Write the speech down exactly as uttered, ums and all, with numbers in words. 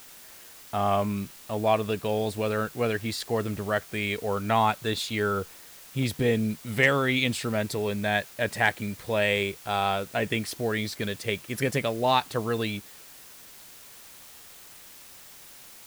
Um, a lot of the goals, whether whether he scored them directly or not this year, he's been very instrumental in that attacking play. Uh, I think Sporting's going to take, it's going to take a lot to really